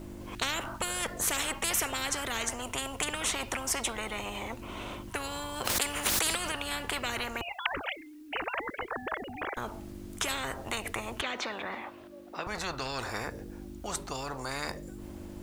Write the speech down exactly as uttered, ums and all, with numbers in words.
आप साहित्य, समाज और राजनीति इन तीनों क्षेत्रों से जुड़े रहे हैं, तो इन तीनों दुनिया के बारे में आप क्या देखते हैं, क्या चल रहा है? अभी जो दौर है उस दौर में